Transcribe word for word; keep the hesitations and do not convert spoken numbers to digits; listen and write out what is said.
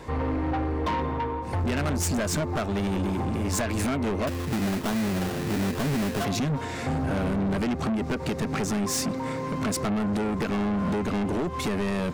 Il y a la utilisation par les, les, les arrivants d'Europe, des montagnes, des montagnes, des Montérégiennes. Euh, on avait les premiers peuples qui étaient présents ici, principalement deux grands, deux grands groupes. Il y avait